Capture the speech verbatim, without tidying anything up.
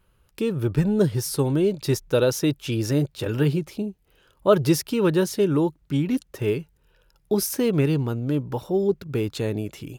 के विभिन्न हिस्सों में जिस तरह से चीजें चल रही थीं और जिसकी वजह से लोग पीड़ित थे, उससे मेरे मन में बहुत बेचैनी थी।